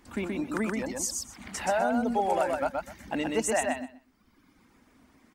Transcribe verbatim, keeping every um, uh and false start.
ingredients, turn the ball over, and in this end,